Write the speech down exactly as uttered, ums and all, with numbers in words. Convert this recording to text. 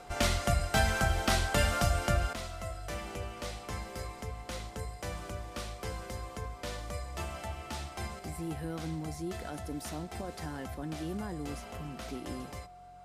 Sie hören Musik aus dem Songportal von gemalos punkt de.